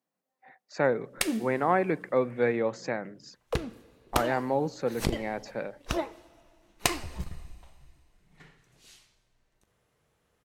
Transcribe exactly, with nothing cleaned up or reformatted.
So, when I look over your sands, I am also looking at her.